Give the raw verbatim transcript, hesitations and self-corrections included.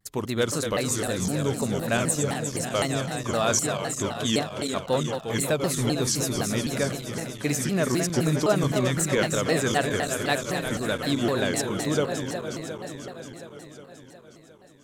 por diversos países del mundo como Francia, España, Croacia, Turquía, Japón, Estados Unidos y Sudamérica, Cristina Ruiz comentó a Notimex que a través del arte abstracto, figurativo, la escultura